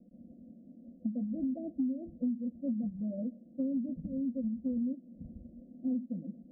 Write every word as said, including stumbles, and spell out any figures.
The book that most interested the boy told the tales of Hamish Alchemist.